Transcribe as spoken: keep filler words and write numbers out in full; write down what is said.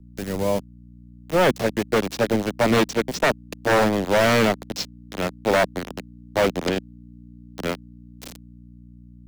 figure, well, alright, take me thirty seconds if I need to. If start falling away, I can just, you know, pull up and close the lid. You know.